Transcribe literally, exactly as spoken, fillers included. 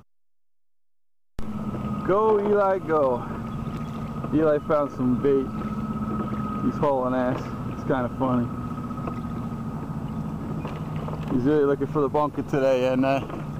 Go, Eli, go. Eli found some bait. He's hauling ass. It's kind of funny. He's really looking for the bunker today, and uh,